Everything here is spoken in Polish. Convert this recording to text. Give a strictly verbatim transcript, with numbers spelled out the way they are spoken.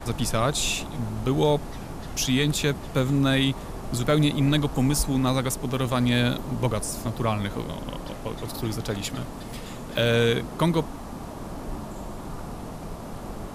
zapisać, było przyjęcie pewnej zupełnie innego pomysłu na zagospodarowanie bogactw naturalnych, od których zaczęliśmy. Kongo